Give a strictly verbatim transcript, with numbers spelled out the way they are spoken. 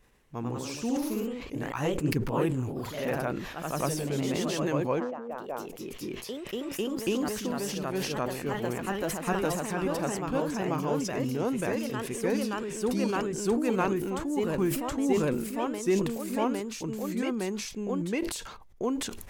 Man muss Stufen in alten Gebäuden hochklettern, was, was für Menschen im Wolkenland geht. Inklusive Stadtführungen hat das Caritas-Birkheimer Haus in Nürnberg entwickelt. Die sogenannten Kulturen sind von und für Menschen mit und